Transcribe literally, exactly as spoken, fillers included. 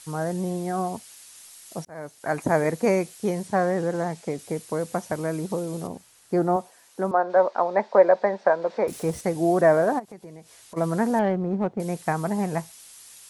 Mamá del niño, o sea, al saber que quién sabe, ¿verdad?, que, que puede pasarle al hijo de uno, que uno lo manda a una escuela pensando que, que es segura, ¿verdad? Que tiene, por lo menos la de mi hijo tiene cámaras en las